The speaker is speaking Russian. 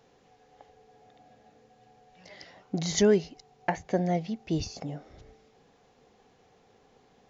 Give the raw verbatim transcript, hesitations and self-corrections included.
джой останови песню